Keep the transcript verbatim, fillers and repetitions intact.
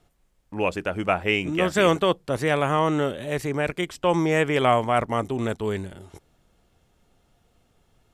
luo sitä hyvää henkeä. No se on totta. Siellähän on esimerkiksi Tommi Evilä on varmaan tunnetuin